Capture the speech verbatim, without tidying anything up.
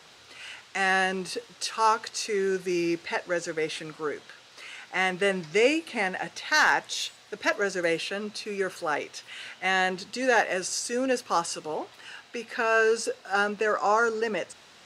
and talk to the pet reservation group. And then they can attach the pet reservation to your flight, and do that as soon as possible, because um, there are limits.